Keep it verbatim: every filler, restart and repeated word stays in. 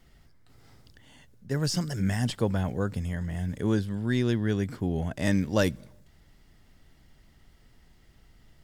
there was something magical about working here, man. It was really, really cool. And like,